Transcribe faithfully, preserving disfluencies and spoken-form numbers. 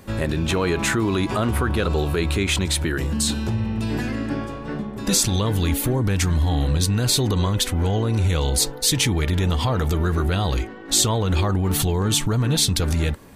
and enjoy a truly unforgettable vacation experience. This lovely four-bedroom home is nestled amongst rolling hills, situated in the heart of the river valley. Solid hardwood floors reminiscent of the